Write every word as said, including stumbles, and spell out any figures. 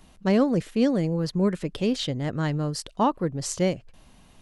My only feeling was mortification at my most awkward mistake.